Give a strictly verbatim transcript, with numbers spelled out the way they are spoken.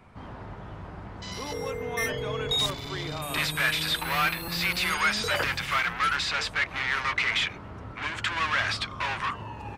Who wouldn't want a donut for a free hug? Dispatch to squad. C T O S has identified a murder suspect near your location. Move to arrest. Over.